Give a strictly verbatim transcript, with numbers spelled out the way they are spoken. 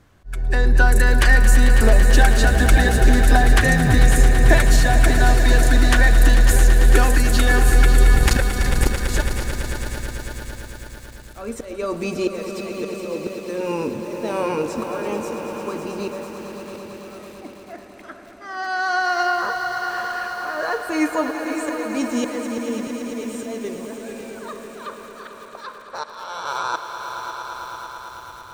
Enter them exit club, chat chat the place beat like dentist. Head shot in our face with the red tips. Yo B G F. Oh, he said yo B G F. Them, them smartins with B G F. Let's see somebody say B G S.